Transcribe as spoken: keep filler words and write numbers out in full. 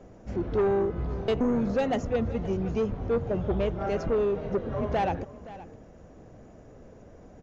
photo. Pour un aspect un peu dénudé peut compromettre peut-être beaucoup plus tard la